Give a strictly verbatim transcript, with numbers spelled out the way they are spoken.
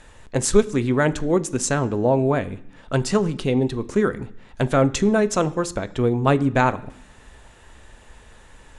And swiftly he ran towards the sound a long way, until he came into a clearing, and found two knights on horseback doing mighty battle.